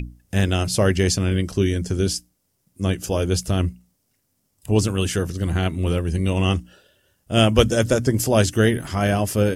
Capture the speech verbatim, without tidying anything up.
And uh, sorry, Jason, I didn't include you into this night fly this time. I wasn't really sure if it was going to happen with everything going on. Uh, but that, that thing flies great, high alpha.